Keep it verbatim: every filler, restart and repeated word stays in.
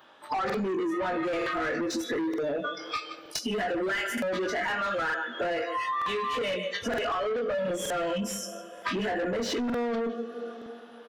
all you need is one game card, which is pretty cool. You have the relax mode, which I have unlocked, but you can play all of the bonus zones. You have the mission mode,